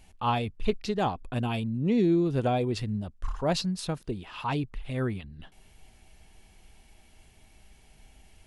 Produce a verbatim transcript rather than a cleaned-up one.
I picked it up, and I knew that I was in the presence of the Hyperion.